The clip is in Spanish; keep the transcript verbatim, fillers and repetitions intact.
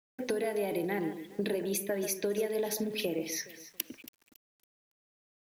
Lectora de Arenal, revista de historia de las mujeres.